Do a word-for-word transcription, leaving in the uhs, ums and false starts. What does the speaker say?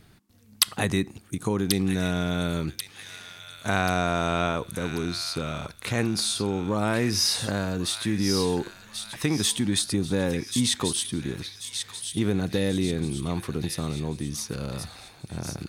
I did. Recorded in, uh, uh, that was uh, Cancel Rise, uh, the studio, I think the studio is still there, East Coast Studios. Even Adele and Mumford and Son and all these uh, uh,